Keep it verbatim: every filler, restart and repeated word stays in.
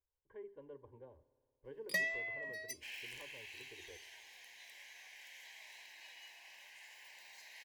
ఈ సందర్భంగా ప్రజలకు ప్రధానమంత్రి శుభాకాంక్షలు తెలిపారు.